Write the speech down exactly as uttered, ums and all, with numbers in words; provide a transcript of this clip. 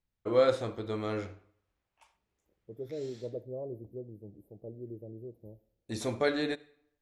Ouais, c'est un peu dommage. De toute façon, les- dans Black Mirror, les épisodes, ils, ont- ils sont pas liés les uns les autres, non? Ils sont pas liés